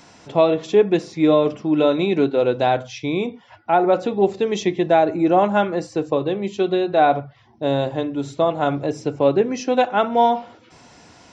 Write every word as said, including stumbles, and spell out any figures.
تاریخچه بسیار طولانی رو داره در چین. البته گفته میشه که در ایران هم استفاده میشده، در هندوستان هم استفاده میشده، اما